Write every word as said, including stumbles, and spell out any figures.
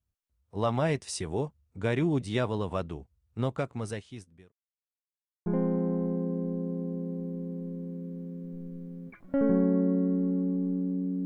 Ломает всего, горю у дьявола в аду, но как мазохист беру.